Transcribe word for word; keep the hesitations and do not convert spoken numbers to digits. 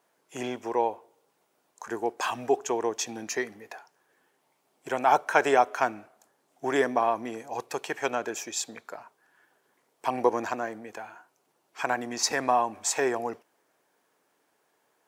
일부러 그리고 반복적으로 짓는 죄입니다. 이런 악하디 악한 우리의 마음이 어떻게 변화될 수 있습니까? 방법은 하나입니다. 하나님이 새 마음, 새 영을